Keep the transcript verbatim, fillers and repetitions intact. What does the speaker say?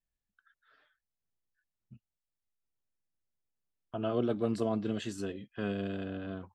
انا اقول لك بقى النظام عندنا ماشي ازاي. آه